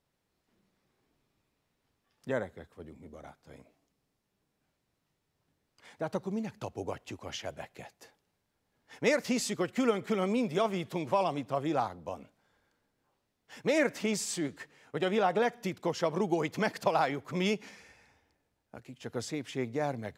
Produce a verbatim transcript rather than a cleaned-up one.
Gyerekek vagyunk mi, barátaim. De hát akkor minek tapogatjuk a sebeket? Miért hisszük, hogy külön-külön mind javítunk valamit a világban? Miért hisszük, hogy a világ legtitkosabb rugóit megtaláljuk mi, akik csak a szépség gyermek